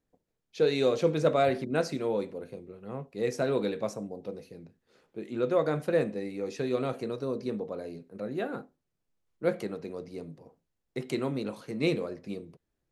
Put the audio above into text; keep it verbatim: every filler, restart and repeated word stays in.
Yo digo, yo empecé a pagar el gimnasio y no voy, por ejemplo, ¿no? Que es algo que le pasa a un montón de gente. Pero- Y lo tengo acá enfrente, digo, y yo digo, no, es que no tengo tiempo para ir. En realidad, no es que no tengo tiempo, es que no me lo genero al tiempo.